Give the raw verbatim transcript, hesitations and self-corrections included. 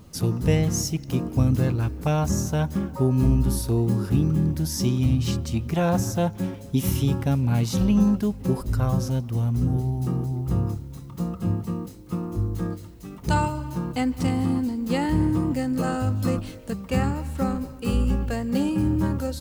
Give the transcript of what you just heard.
Soubesse que quando ela passa, o mundo sorrindo se enche de graça e fica mais lindo por causa do amor. Tall and tan and young and lovely, the girl from Ipanema goes